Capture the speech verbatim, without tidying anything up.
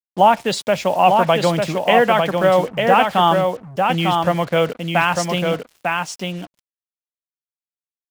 Lock this special offer Lock by going to air doctor pro dot com and use promo code and use fasting, promo code fasting